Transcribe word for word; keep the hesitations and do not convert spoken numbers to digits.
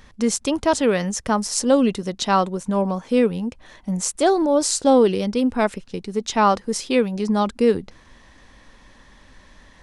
Distinct utterance comes slowly to the child with normal hearing, and still more slowly and imperfectly to the child whose hearing is not good.